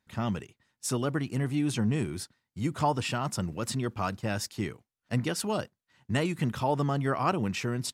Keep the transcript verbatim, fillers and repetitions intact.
Comedy, celebrity interviews, or news, you call the shots on what's in your podcast queue. And guess what? Now you can call them on your auto insurance